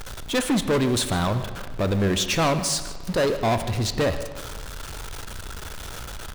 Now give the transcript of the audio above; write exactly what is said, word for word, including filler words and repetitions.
Geoffrey's body was found, by the merest chance, the day after his death.